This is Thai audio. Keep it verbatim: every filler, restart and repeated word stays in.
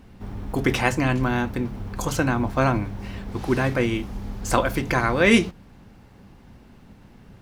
กูไปแคสงานมาเป็นโฆษณาหมากฝรั่งแล้วกูได้ไปเซาท์แอฟริกาเว้ย